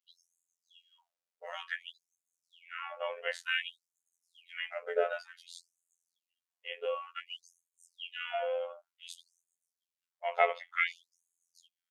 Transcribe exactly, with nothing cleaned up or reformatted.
Por alguém da universidade, também para cuidar das artes e do, do, do, do estudo. Acaba que cai.